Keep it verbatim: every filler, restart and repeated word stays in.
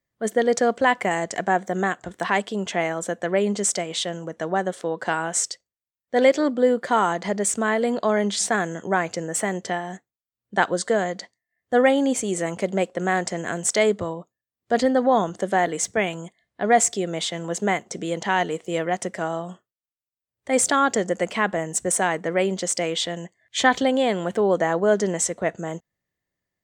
was the little placard above the map of the hiking trails at the ranger station with the weather forecast. The little blue card had a smiling orange sun right in the center. That was good. The rainy season could make the mountain unstable, but in the warmth of early spring, a rescue mission was meant to be entirely theoretical. They started at the cabins beside the ranger station, shuttling in with all their wilderness equipment.